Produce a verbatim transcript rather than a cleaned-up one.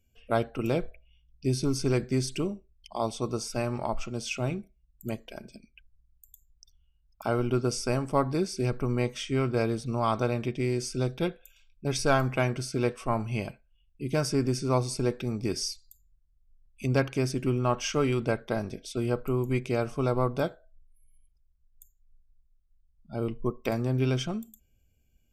right to left. This will select these two. Also the same option is showing, make tangent. I will do the same for this. You have to make sure there is no other entity selected. Let's say I'm trying to select from here. You can see this is also selecting this. In that case, it will not show you that tangent. So you have to be careful about that. I will put tangent relation.